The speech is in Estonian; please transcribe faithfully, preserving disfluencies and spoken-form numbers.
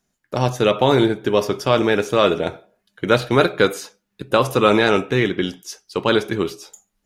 Tahad seda paaniliselt juba sotsiaalmeediasse laadida, kuid järsku märkad, et taustale on jäänud teelepilt su paljust ihust.